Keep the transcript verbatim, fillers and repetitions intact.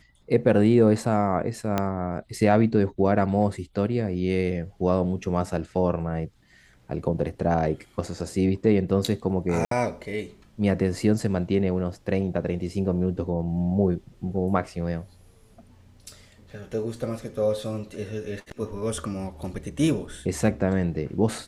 he perdido esa, esa, ese hábito de jugar a modos historia y he jugado mucho más al Fortnite, al Counter-Strike, cosas así, ¿viste? Y entonces como que Ah, ok. mi atención se mantiene unos treinta treinta y cinco minutos como muy, como máximo, digamos. O sea, ¿te gusta más que todo son ese, ese tipo de juegos como competitivos? Exactamente. ¿Vos